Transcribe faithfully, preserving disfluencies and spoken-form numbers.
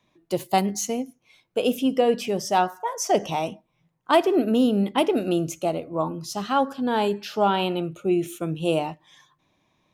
defensive. But if you go to yourself, that's okay. I didn't mean, I didn't mean to get it wrong. So how can I try and improve from here?